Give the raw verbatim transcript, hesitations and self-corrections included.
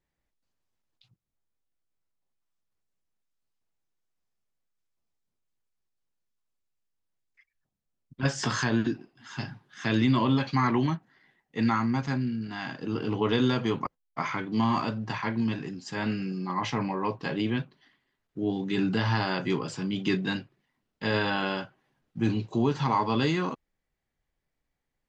بس خل... خ... خليني اقول لك معلومة، ان عامة ال- الغوريلا بيبقى حجمها قد حجم الانسان عشر مرات تقريبا، وجلدها بيبقى سميك جدا. آه من قوتها العضلية